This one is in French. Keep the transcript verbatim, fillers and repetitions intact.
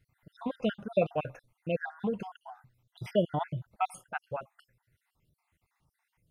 On monte un peu à droite. D'accord, on monte en droit. On fait non, on passe à droite.